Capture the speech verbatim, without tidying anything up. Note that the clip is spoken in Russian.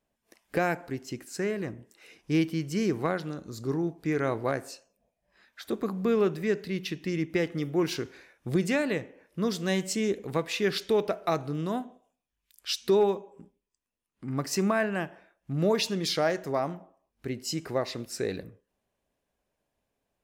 Как прийти к целям? И эти идеи важно сгруппировать. Чтобы их было две, три, четыре, пять, не больше. В идеале нужно найти вообще что-то одно, что максимально мощно мешает вам прийти к вашим целям.